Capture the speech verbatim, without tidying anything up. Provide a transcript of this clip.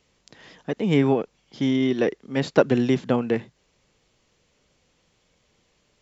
I think he wa~ he like messed up the lift down there.